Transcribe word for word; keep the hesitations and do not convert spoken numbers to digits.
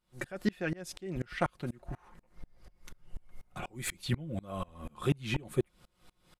Gratiféria, est-ce qu'il y a une charte du coup? Alors oui, effectivement, on a rédigé en fait